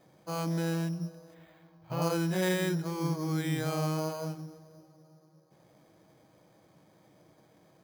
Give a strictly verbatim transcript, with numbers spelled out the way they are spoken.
Amen. Halleluja.